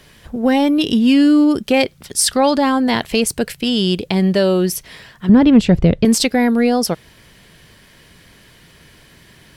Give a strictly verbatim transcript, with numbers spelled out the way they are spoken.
When you get scroll down that Facebook feed and those, I'm not even sure if they're Instagram reels or